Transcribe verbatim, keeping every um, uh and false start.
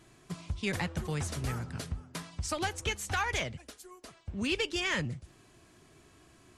here at the Voice of America. So let's get started. We begin